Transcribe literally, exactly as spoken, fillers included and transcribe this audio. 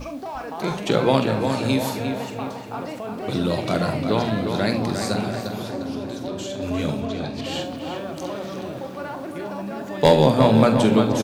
یک جوان ضعیف و لاغرندام و رنگ زرد دنیا آمدش. بابا آمد جلو